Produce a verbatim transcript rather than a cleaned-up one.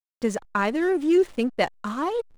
Does either of you think that I